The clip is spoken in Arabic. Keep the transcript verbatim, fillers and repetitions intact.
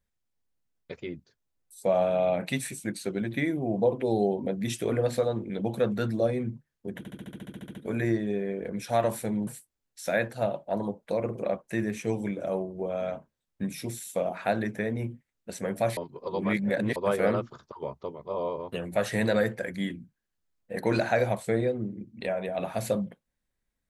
اكيد. فاكيد في فلكسبيليتي. وبرضه ما تجيش تقول لي مثلا ان بكره الديدلاين وتقول لي مش هعرف في ساعتها، انا مضطر ابتدي شغل او آه، نشوف حل تاني. بس ما ينفعش الموضوع يلجأ ان انت الموضوع يبقى فاهم. نفخ طبعا طبعا. اه اه آه. يعني ما ينفعش هنا بقى التأجيل. يعني كل حاجة حرفيا يعني على حسب